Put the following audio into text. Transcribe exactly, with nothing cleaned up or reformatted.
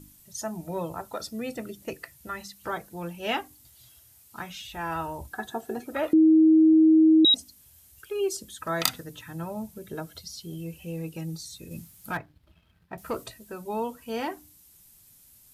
some wool. I've got some reasonably thick, nice bright wool here. I shall cut off a little bit. Please subscribe to the channel. We'd love to see you here again soon. Right, I put the wool here